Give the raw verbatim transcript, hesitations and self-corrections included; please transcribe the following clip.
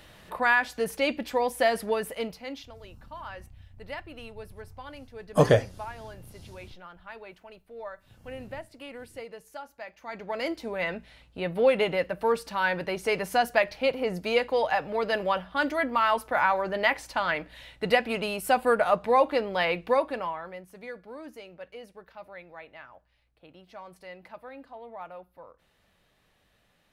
Crash the State Patrol says was intentionally caused. The deputy was responding to a domestic okay. violence situation on Highway twenty-four when investigators say the suspect tried to run into him. He avoided it the first time, but they say the suspect hit his vehicle at more than one hundred miles per hour the next time. The deputy suffered a broken leg, broken arm, and severe bruising, but is recovering right now. Katie Johnston covering Colorado First.